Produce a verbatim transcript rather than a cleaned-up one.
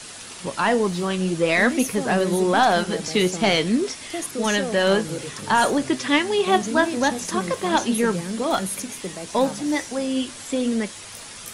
Well, I will join you there because I would love to attend one of those. Uh, with the time we have left, let's talk about your book, Ultimately Seeing the